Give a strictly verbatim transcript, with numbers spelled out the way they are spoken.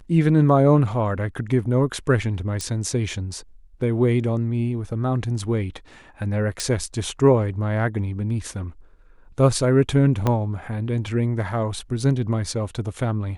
Even in my own heart I could give no expression to my sensations. They weighed on me with a mountain's weight, and their excess destroyed my agony beneath them. Thus I returned home, and entering the house presented myself to the family.